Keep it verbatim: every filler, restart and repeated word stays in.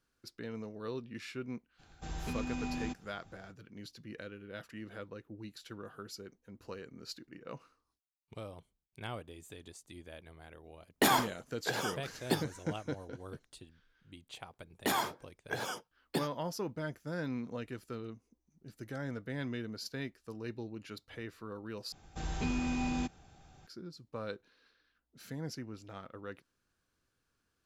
band in the world, you shouldn't fuck up a take that bad that it needs to be edited after you've had like weeks to rehearse it and play it in the studio. Well, nowadays they just do that no matter what. Yeah, that's true. Back then it was a lot more work to be chopping things up like that. Well, also back then, like if the if the guy in the band made a mistake, the label would just pay for a real but Fantasy was not a regular